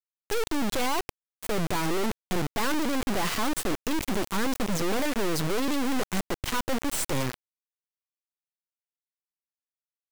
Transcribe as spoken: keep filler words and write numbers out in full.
"Thank you, Jack," said Diamond, and bounded into the house and into the arms of his mother, who was waiting him at the top of the stairs.